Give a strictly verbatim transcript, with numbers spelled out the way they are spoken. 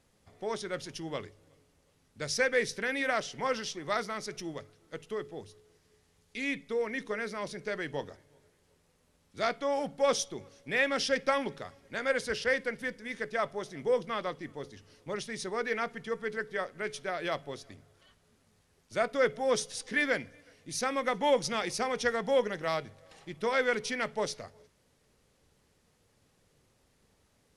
Post je da bi se čuvali. Da sebe istreniraš, možeš li vazdan se čuvati. Eto, to je post. I to niko ne zna osim tebe i Boga. Zato u postu nema šejtanluka. Ne mere se šejtan vikat ja postim. Bog zna da li ti postiš. Možeš ti se vode napiti i opet reći da ja postim. Zato je post skriven i samo ga Bog zna i samo će ga Bog nagraditi. I to je veličina posta.